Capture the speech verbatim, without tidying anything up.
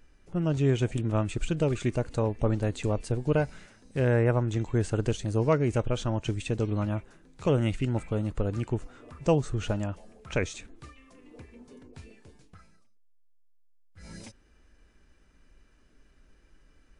Mam nadzieję, że film Wam się przydał. Jeśli tak, to pamiętajcie o łapce w górę. Ja Wam dziękuję serdecznie za uwagę i zapraszam oczywiście do oglądania kolejnych filmów, kolejnych poradników. Do usłyszenia. Cześć!